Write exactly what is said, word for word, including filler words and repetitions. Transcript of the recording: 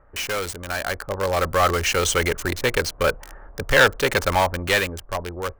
shows. I mean, I, I cover a lot of Broadway shows, so I get free tickets, but the pair of tickets I'm often getting is probably worth